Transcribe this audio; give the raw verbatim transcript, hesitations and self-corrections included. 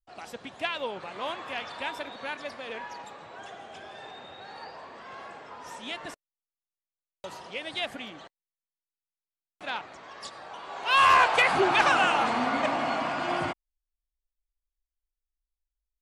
Pase picado, balón que alcanza a recuperar Lesverer. Siete segundos. Viene Jeffrey. ¡Ah, qué jugada!